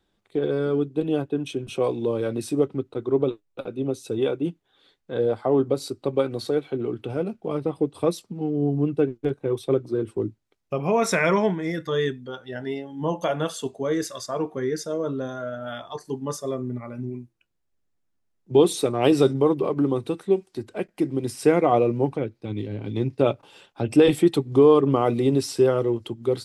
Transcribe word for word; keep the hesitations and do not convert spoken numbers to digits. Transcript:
آه، والدنيا هتمشي إن شاء الله. يعني سيبك من التجربة القديمة السيئة دي. آه، حاول بس تطبق النصايح اللي قلتها لك وهتاخد خصم ومنتجك هيوصلك زي الفل. طب هو سعرهم ايه؟ طيب يعني الموقع نفسه كويس، اسعاره كويسة، ولا اطلب مثلا من على نون؟ بص انا عايزك برضو قبل ما تطلب تتأكد من السعر على المواقع التانية. يعني انت هتلاقي فيه تجار معلين السعر وتجار